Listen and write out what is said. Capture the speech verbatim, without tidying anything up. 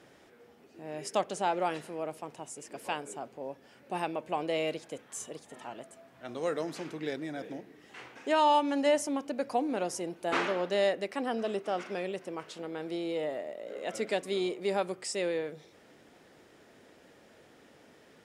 starta så här bra inför våra fantastiska fans här på, på hemmaplan. Det är riktigt, riktigt härligt. Ändå var det de som tog ledningen ett noll. Ja, men det är som att det bekommer oss inte ändå. Det, det kan hända lite allt möjligt i matcherna, men vi, jag tycker att vi, vi har vuxit och